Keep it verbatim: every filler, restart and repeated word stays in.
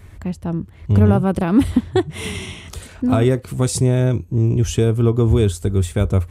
jakaś tam królowa mhm. dramy. No. A jak właśnie już się wylogowujesz z tego świata, w